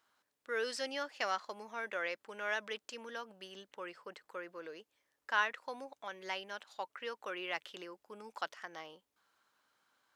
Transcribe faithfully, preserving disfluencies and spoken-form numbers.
প্ৰয়োজনীয় সেৱাসমূহৰ দৰে পুনৰাবৃত্তিমূলক বিল পৰিশোধ কৰিবলৈ কাৰ্ডসমূহ অনলাইনত সক্ৰিয় কৰি ৰাখিলেও কোনো কথা নাই।